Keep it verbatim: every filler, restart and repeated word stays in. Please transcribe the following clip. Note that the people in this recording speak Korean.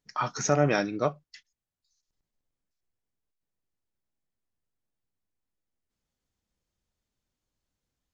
아, 그 사람이 아닌가?